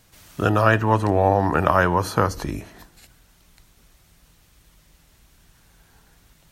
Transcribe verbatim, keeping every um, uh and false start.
The night was warm and I was thirsty.